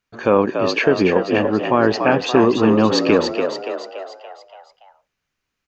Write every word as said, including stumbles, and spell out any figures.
code is trivial and requires absolutely no skill.